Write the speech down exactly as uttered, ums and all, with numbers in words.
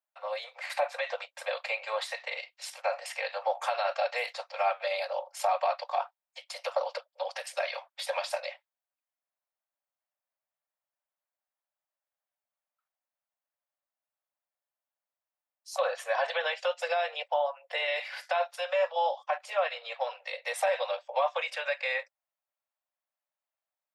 あの、ふたつめとみっつめを兼業してて、してたんですけれども、カナダでちょっとラーメン屋のサーバーとか、キッチンとかのお手、のお手伝いをしてましたね。そうですね。初めの一つが日本で、二つ目もはち割日本で、で、最後のワーホリ中だけ